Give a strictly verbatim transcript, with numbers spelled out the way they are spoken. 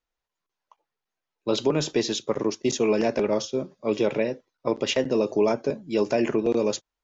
Les bones peces per rostir són la llata grossa, el jarret, el peixet de la culata i el tall rodó de l'espart.